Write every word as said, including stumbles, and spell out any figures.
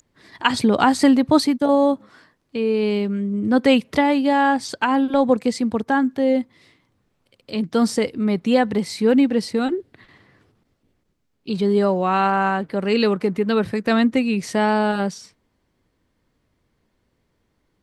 Hazlo, haz el depósito, eh, no te distraigas, hazlo porque es importante. Entonces metía presión y presión y yo digo, guau, qué horrible, porque entiendo perfectamente que quizás...